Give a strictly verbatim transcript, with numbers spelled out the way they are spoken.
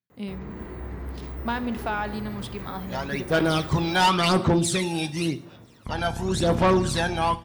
Øhm, mig og min far ligner måske meget hinanden.